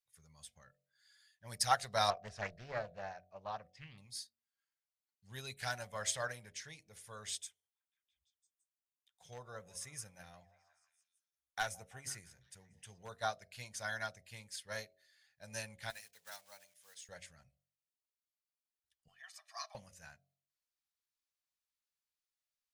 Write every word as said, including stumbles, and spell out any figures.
for the most part. And we talked about this idea that a lot of teams really kind of are starting to treat the first quarter of the season now as the preseason to, to work out the kinks, iron out the kinks, right? And then kind of hit the ground running for a stretch run. Well, here's the problem with that.